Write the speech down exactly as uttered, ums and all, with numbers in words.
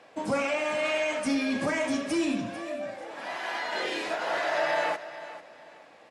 Brandy, Brandy D.